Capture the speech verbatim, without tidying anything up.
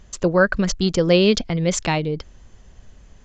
The work must be delayed and misguided.